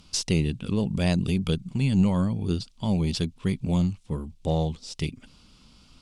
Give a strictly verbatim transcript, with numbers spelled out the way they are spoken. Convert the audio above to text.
stated a little badly, but Leonora was always a great one for bald statement.